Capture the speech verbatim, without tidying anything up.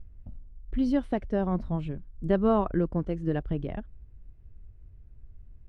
Plusieurs facteurs entrent en jeu. D'abord, le contexte de l'après-guerre.